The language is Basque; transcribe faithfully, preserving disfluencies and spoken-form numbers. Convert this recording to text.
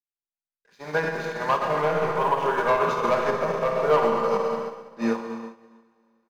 Ezin daitezke emakumeak informazio gegabe salaketa tartera bultzatu, dio.